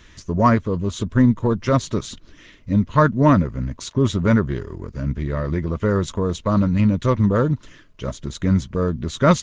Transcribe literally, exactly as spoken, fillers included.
the wife of a Supreme Court justice. In part one of an exclusive interview with N P R legal affairs correspondent Nina Totenberg, Justice Ginsburg discussed